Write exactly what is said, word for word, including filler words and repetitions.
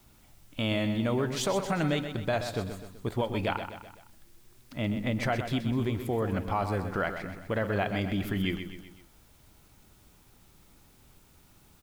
And, you know, we're just all trying to make the best of with what we got and, and try to keep moving forward in a positive direction, whatever that may be for you.